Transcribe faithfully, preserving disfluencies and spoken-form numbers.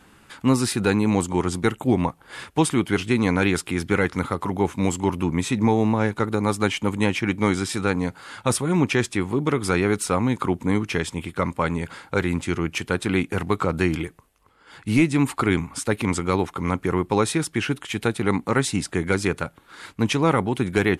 на заседании Мосгоризбиркома. После утверждения нарезки избирательных округов в Мосгордуме седьмого мая, когда назначено внеочередное заседание, о своем участии в выборах заявят самые крупные участники кампании, ориентируют читателей эр бэ ка Дейли. «Едем в Крым». С таким заголовком на первой полосе спешит к читателям российская газета. Начала работать горячая